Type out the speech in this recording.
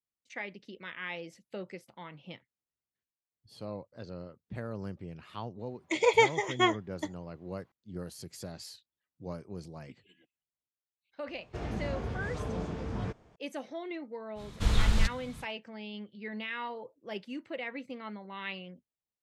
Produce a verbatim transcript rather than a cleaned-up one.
tried to keep my eyes focused on him. So, as a Paralympian, how what tell a friend who doesn't know like what your success what was like. Okay, so first, it's a whole new world. I'm now in cycling. You're now like you put everything on the line